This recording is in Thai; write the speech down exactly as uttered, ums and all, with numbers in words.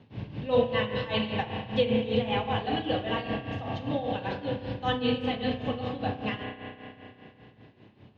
โรงงานภายในแบบเย็นนี้แล้วอ่ะแล้วมันเหลือเวลาอีกสองชั่วโมงอ่ะแล้วคือตอนนี้ดีไซเนอร์ทุกคนก็คือแบบงาน